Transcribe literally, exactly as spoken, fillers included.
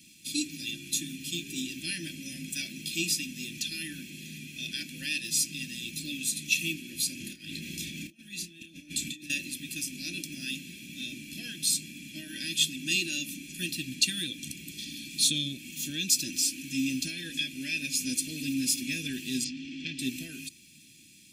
heat lamp to keep the environment warm without encasing the entire uh, apparatus in a closed chamber of some kind. One reason I don't want to do that is because a lot of my um, parts are actually made of printed material. So, for instance, the entire apparatus that's holding this together is printed parts.